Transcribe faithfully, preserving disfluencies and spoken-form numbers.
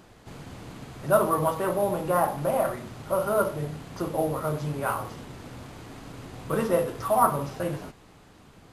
In other words, once that woman got married, her husband took over her genealogy. But it's at the Targums say